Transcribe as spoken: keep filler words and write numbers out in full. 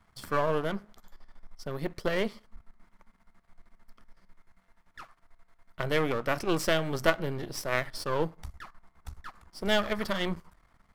for all of them. So we hit play. And there we go. That little sound was that Ninja Star. So, so now every time